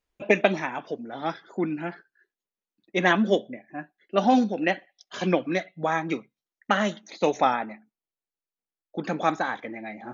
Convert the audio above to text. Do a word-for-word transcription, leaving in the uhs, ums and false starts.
เป็นปัญหาผมเหรอฮะคุณฮะไอ้น้ำหกเนี่ยฮะแล้วห้องผมเนี่ยขนมเนี่ยวางอยู่ใต้โซฟาเนี่ยคุณทำความสะอาดกันยังไงฮะ